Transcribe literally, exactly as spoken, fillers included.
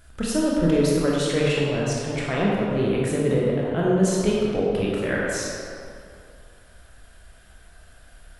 Priscilla produced the registration list and triumphantly exhibited an unmistakable Kate Ferris.